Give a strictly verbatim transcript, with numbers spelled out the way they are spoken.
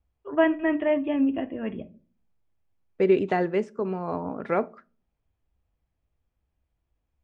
van a entrar ya en mi categoría. Pero, ¿y tal vez como rock?